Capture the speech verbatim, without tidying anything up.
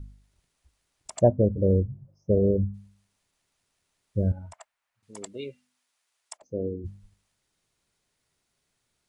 separately. So yeah, do this. So